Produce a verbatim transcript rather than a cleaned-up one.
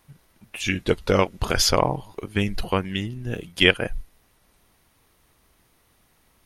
Du docteur Bressard, vingt-trois mille Guéret.